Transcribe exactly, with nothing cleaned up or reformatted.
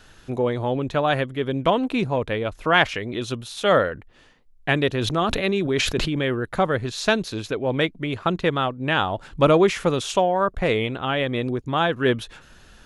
Going home until I have given Don Quixote a thrashing is absurd, and it is not any wish that he may recover his senses that will make me hunt him out now, but a wish for the sore pain I am in with my ribs.